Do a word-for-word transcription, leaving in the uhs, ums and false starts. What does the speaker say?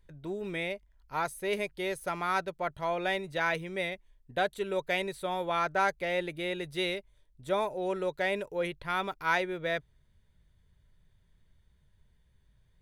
दूमे आसेहकेँ समाद पठओलनि जाहिमे डचलोकनिसँ वादा कयल गेल जे जँ ओलोकनि ओहिठाम आबि व्यापार करबाक लेल तैयार छथि तऽ ओ हुनका सभकेँ सहायता करताह।